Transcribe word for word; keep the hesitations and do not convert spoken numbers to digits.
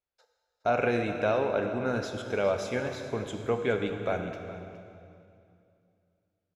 Ha reeditado algunas de sus grabaciones con su propia Big Band.